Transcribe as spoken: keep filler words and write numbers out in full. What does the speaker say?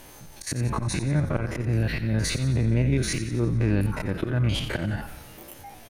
Se le considera parte de la generación de medio siglo de la literatura mexicana.